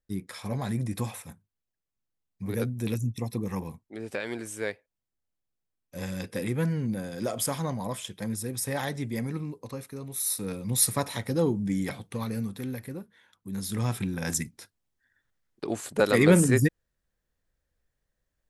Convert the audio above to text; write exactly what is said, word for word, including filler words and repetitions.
عليك، حرام عليك، دي تحفة. بت... بجد لازم تروح تجربها. بتتعمل ازاي؟ آه تقريبا. آه لا بصراحة انا ما اعرفش بتعمل ازاي، بس هي عادي بيعملوا القطايف كده نص آه، نص فتحة كده، وبيحطوها عليها نوتيلا كده، وينزلوها في الزيت. اوف، ده لما تقريبا الزيت. الزيت